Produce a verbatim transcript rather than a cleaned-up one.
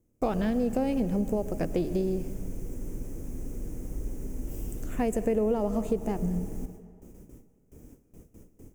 ก่อนหน้านี้ก็เห็นทำตัวปกติดีใครจะไปรู้หรอว่าเขาคิดแบบนั้น